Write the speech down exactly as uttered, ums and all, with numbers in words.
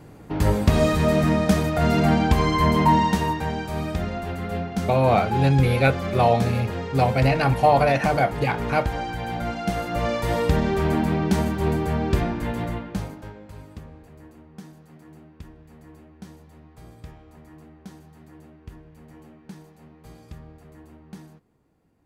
ก็เรื่องนี้ก็ลองลองไปแนะนำพ่อก็ได้ถ้าแบบอยากถ้า